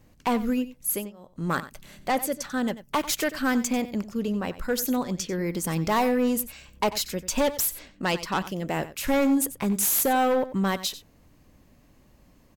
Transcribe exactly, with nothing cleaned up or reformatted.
every single month. That's a ton of extra content, including my personal interior design diaries, extra tips, my talking about trends, and so much